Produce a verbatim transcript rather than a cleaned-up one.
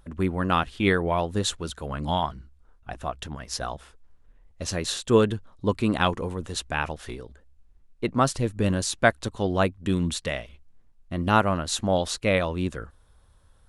But we were not here while this was going on, I thought to myself, as I stood looking out over this battlefield. It must have been a spectacle like doomsday, and not on a small scale either.